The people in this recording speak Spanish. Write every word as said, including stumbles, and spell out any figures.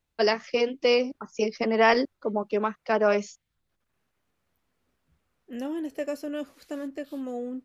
a la gente, así en general, como que más caro es. No, en este caso no es justamente como un